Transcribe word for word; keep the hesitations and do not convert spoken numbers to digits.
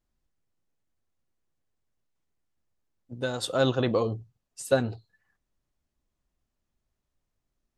ده سؤال غريب قوي. استنى.